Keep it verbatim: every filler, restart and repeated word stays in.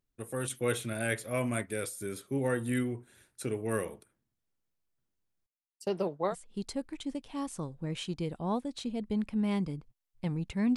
The first question I ask all my guests is, who are you to the world? So the world. He took her to the castle where she did all that she had been commanded and returned